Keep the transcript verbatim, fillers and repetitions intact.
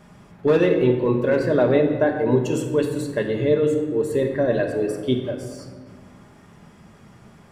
Puede encontrarse a la venta en muchos puestos callejeros o cerca de las mezquitas.